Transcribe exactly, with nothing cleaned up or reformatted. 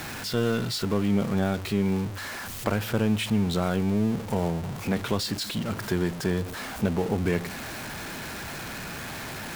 Se, se bavíme o nějakým preferenčním zájmu, o neklasické aktivity nebo objekt.